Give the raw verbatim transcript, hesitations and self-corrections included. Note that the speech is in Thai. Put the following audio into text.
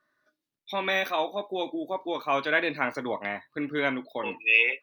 พ่อแม่เขาครอบครัวกูครอบครัวเขาจะได้เดินทางสะดวกไงเพื่อนๆทุกคนโอเค